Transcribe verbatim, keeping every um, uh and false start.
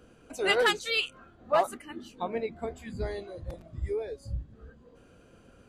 The country. What's how, the country? How many countries are in, in the U S?